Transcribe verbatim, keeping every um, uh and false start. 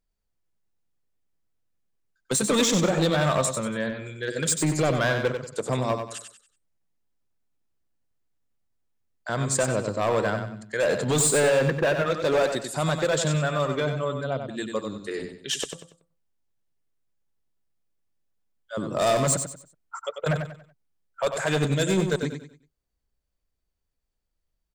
بس انت ما جيتش امبارح ليه معانا اصلا؟ يعني نفسك تيجي تلعب معانا امبارح كنت تفهمها اكتر. يا عم سهله تتعود يا عم كده. تبص آه، نبدا انا وانت دلوقتي تفهمها كده، عشان انا ورجاله نقعد نلعب بالليل برضه تاني قشطه. يلا آه مثلا، حط انا حط حاجه في دماغي وانت تيجي.